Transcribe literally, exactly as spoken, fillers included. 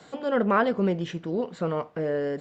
Mondo normale, come dici tu, sono eh,